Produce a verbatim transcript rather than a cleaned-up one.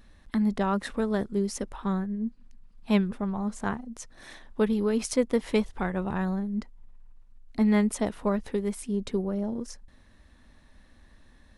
and the dogs were let loose upon him from all sides. But he wasted the fifth part of Ireland, and then set forth through the sea to Wales.